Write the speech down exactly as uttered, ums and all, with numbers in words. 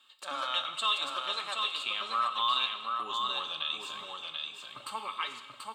Uh, I'm telling you, it's because uh, I had the camera on it. It was more than anything. It was more than anything. Come on, I.